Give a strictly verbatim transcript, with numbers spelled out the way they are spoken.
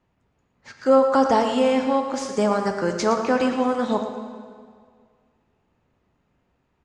福岡ダイエーホークスではなく長距離砲のほ